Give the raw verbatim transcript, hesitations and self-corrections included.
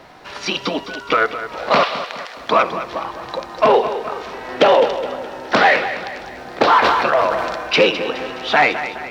Si tutte uno, due, tre, quattro, cinque, sei,